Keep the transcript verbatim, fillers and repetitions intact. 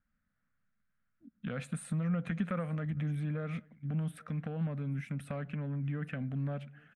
Ya işte sınırın öteki tarafındaki dürziler bunun sıkıntı olmadığını düşünüp sakin olun diyorken bunlar